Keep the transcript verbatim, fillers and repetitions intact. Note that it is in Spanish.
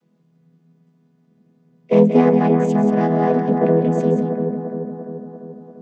Es de análisis gradual y progresivo.